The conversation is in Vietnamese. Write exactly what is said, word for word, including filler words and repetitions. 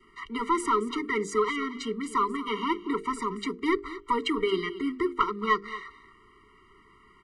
được phát sóng trên tần số a em chín mươi sáu mê ga héc, được phát sóng trực tiếp với chủ đề là tin tức và âm nhạc.